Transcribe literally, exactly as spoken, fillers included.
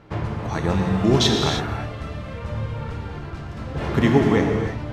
과연 무엇일까요? 그리고 왜